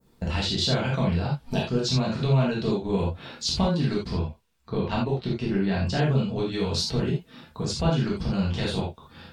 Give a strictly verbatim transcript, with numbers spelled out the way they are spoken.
다시 시작할 겁니다. 네. 그렇지만 그동안에도 그 스펀지 루프, 그 반복 듣기를 위한 짧은 오디오 스토리, 그 스펀지 루프는 계속